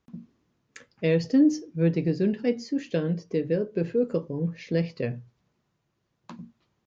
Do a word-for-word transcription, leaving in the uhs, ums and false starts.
Erstens wird der Gesundheitszustand der Weltbevölkerung schlechter.